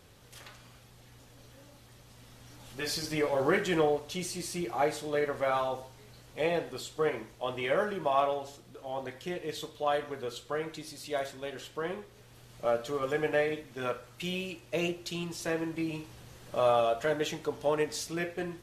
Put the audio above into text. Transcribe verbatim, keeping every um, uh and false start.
This is the original T C C isolator valve and the spring. On the early models, on the kit is supplied with a spring, T C C isolator spring, uh, to eliminate the P eighteen seventy uh, transmission component slipping